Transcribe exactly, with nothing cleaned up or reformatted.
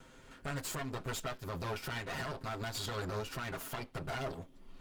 And it's from the perspective of those trying to help, not necessarily those trying to fight the battle.